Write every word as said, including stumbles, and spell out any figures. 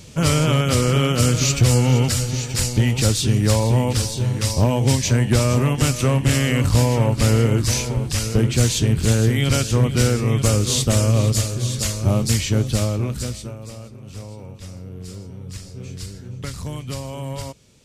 عشق تو بی کسی یام آغوش گرم تو میخوامش به کسی غیر تو دل بستن همیشه تلخ سرانجامش به خدا